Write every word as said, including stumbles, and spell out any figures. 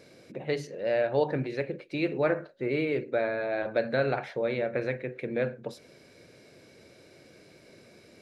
بحيث آه، هو كان بيذاكر كتير، وانا كنت ايه ب- بتدلع شويه، بذاكر كميات بسيطه.